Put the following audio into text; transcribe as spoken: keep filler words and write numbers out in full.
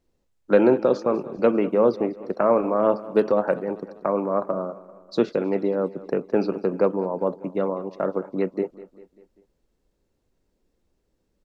لأن أنت أصلا قبل الجواز مش بتتعامل معاها في بيت واحد، أنت بتتعامل معاها سوشيال ميديا، بت- بتنزلوا تتقابلوا مع بعض في الجامعة، مش عارف الحاجات دي.